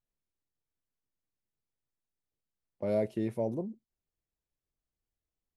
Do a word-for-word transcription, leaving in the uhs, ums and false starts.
Bayağı keyif aldım.